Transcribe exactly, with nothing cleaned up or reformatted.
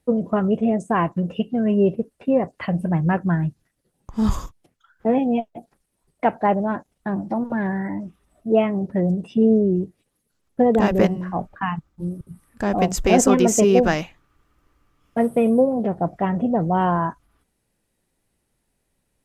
คือมีความวิทยาศาสตร์มีเทคโนโลยีที่ที่แบบทันสมัยมากมายแล้วอย่างเงี้ยกลับกลายเป็นว่าอ่าต้องมาแย่งพื้นที่เพื่อกลายเป็นดำรงเผ่าพันธุ์กลายเป็น เออแล้ว Space ทีเนี้ยมันไป Odyssey มุ่งไปมันไปมุ่งเกี่ยวกับการที่แบบว่า